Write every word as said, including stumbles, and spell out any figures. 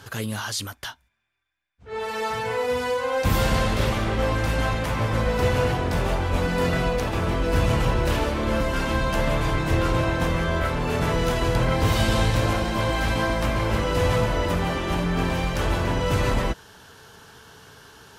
戦いが始まった。